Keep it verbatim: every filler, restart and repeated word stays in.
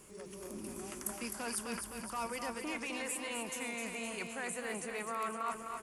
Because we've, we've got rid of it. You've been listening to the President of Iran,